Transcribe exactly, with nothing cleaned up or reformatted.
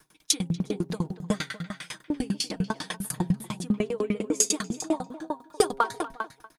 震不动啊！为什么从来就没有人想过要把